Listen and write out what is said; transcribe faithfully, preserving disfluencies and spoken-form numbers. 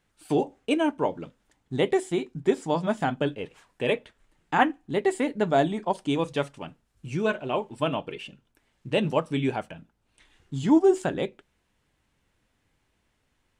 So in our problem, let us say this was my sample array, correct? And let us say the value of k was just one. You are allowed one operation. Then what will you have done? You will select